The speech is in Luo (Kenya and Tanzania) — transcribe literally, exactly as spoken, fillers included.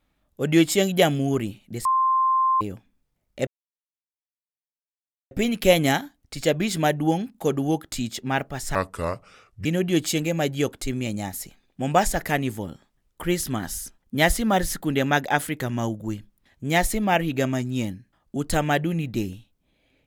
Odiechieng Jamhuri, e piny Kenya, Tich Abich Maduong' kod Wuok Tich mar Pasaka gin odiechienge ma ji ok timie nyasi. Mombasa Carnival, Christmas, nyasi mar sikunde mag Afrika ma Ugwe, nyasi mar higa manyien, Utamaduni Day,